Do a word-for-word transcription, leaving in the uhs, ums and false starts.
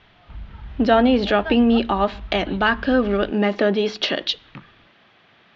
Donnie is dropping me off at Barker Road Methodist Church.